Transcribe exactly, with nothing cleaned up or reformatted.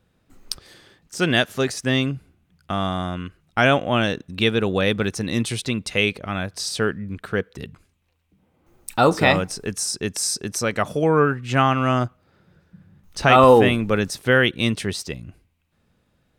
It's a Netflix thing. Um, I don't want to give it away, but it's an interesting take on a certain cryptid. Okay. So it's it's it's it's like a horror genre type oh. thing, but it's very interesting.